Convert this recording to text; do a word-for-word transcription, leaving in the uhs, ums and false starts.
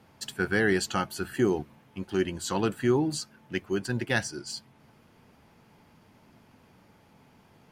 for various types of fuel, including solid fuels, liquids and gases.